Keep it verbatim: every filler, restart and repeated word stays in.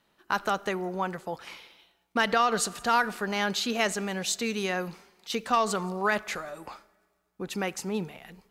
I thought they were wonderful. My daughter's a photographer now, and she has them in her studio. She calls them retro, which makes me mad.